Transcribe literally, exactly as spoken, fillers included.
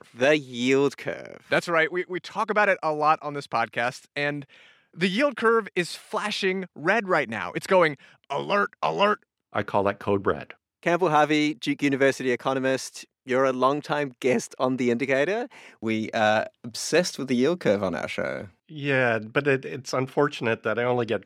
The yield curve. That's right. We we talk about it a lot on this podcast, and the yield curve is flashing red right now. It's going, alert, alert. I call that code red. Campbell Harvey, Duke University economist. You're a longtime guest on The Indicator. We are obsessed with the yield curve on our show. Yeah, but it, it's unfortunate that I only get